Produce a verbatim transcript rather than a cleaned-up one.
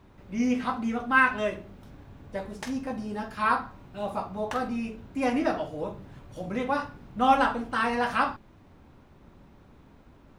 ดีครับดีมากๆเลยจากุซซี่ก็ดีนะครับเออฝักบัวก็ดีเตียงนี่แบบโอ้โหผมเรียกว่านอนหลับเป็นตายเลยละครับ